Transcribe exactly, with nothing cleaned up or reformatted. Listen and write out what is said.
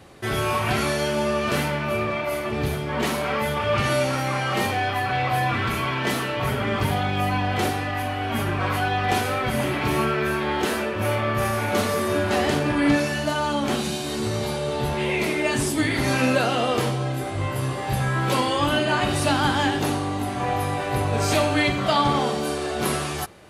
So we thought